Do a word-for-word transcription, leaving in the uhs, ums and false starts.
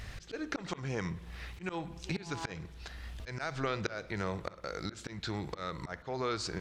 Just let it come from him. You know, here's yeah. the thing. And I've learned that, you know, uh, listening to uh, my callers